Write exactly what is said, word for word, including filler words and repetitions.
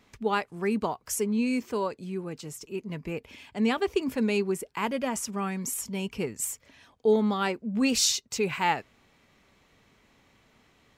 white Reeboks, and you thought you were just eating a bit. And the other thing for me was Adidas Rome sneakers, or my wish to have.